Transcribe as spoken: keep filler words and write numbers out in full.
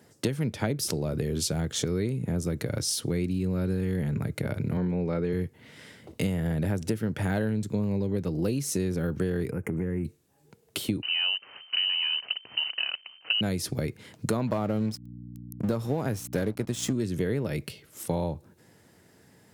different types of leathers, actually. It has like a suede leather and like a normal leather, and it has different patterns going all over. The laces are very like a very cute, nice white gum bottoms. The whole aesthetic of the shoe is very like fall.